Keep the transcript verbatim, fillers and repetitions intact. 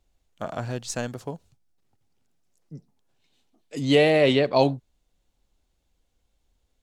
I heard you saying before. Yeah, yep. I'll